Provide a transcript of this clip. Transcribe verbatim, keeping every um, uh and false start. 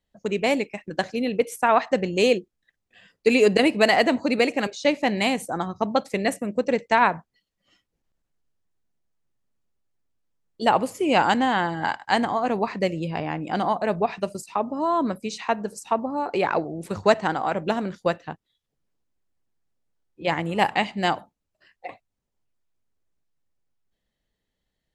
خدي بالك احنا داخلين البيت الساعه واحدة بالليل. تقول لي قدامك بني ادم، خدي بالك انا مش شايفه الناس، انا هخبط في الناس من كتر التعب. لا بصي، انا انا اقرب واحده ليها، يعني انا اقرب واحده في اصحابها، ما فيش حد في اصحابها يعني، او في اخواتها انا اقرب لها من اخواتها. يعني لا احنا.